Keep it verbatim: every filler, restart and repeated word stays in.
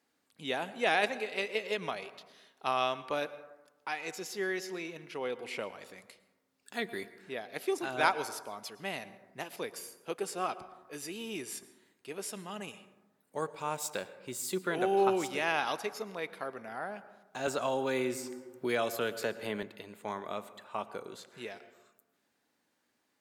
Yeah, yeah, I think it, it, it might. Um, but I, it's a seriously enjoyable show, I think. I agree. Yeah, it feels like uh, that was a sponsor. Man, Netflix, hook us up. Aziz, give us some money. Or pasta. He's super into oh, pasta. Oh, yeah, I'll take some, like, carbonara. As always, we also accept payment in form of tacos. Yeah.